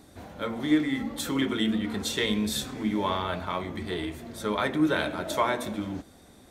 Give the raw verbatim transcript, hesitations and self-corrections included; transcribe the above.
I really truly believe that you can change who you are and how you behave. So I do that. I try to do